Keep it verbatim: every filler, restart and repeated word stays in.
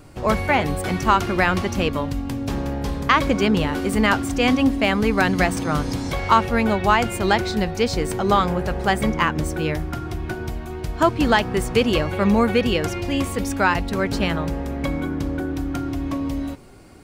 or friends and talk around the table. Academia is an outstanding family-run restaurant, offering a wide selection of dishes along with a pleasant atmosphere. Hope you like this video. For more videos, please subscribe to our channel.